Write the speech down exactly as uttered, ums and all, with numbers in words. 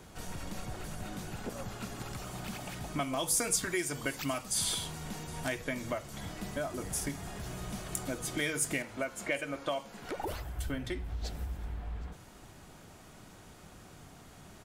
My mouse sensitivity is a bit much, I think, but yeah, let's see. Let's play this game. Let's get in the top twenty.